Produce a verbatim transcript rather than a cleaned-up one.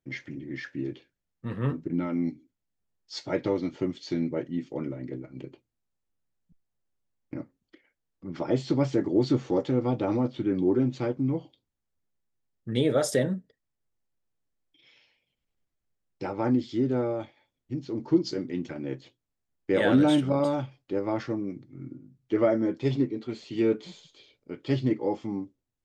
Spiele gespielt. Mhm. Und bin dann zweitausendfünfzehn bei EVE Online gelandet. Ja. Weißt du, was der große Vorteil war damals zu den Modemzeiten noch? Nee, was denn? Da war nicht jeder Hinz und Kunz im Internet. Wer ja, online war, der war schon, der war immer Technik interessiert, Technik offen.